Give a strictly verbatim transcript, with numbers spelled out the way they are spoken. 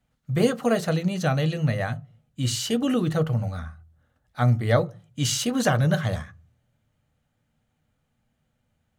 बे फरायसालिनि जानाय-लोंनाया इसेबो लुबैथावथाव नङा। आं बेयाव इसेबो जानोनो हाया!